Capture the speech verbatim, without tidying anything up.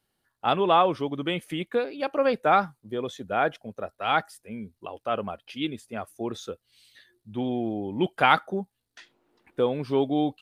anular o jogo do Benfica e aproveitar velocidade, contra-ataques. Tem Lautaro Martinez, tem a força do Lukaku. Então, um jogo